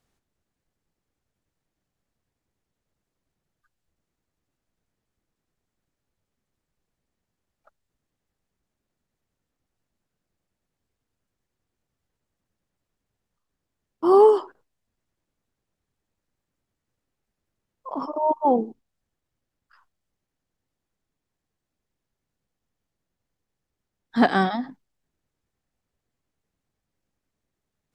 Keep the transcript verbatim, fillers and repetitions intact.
Oh, oh, heeh.